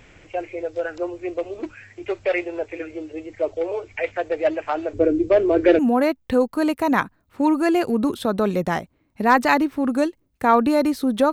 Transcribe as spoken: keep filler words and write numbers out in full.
ሲያልፍ የነበረ ዘሙዚን በሙሉ ኢትዮጵያ ሬዲዮና ቴሌቪዥን ድርጅት ጋር ቆሞ አይሳደብ ያለፈ አልነበረም ቢባል ማገረ ሞሬ ঠৌকলে কানা ফুরগলে উদু সদল লেদায় রাজআরি ফুরগল কাউডিয়ারি সুযোগ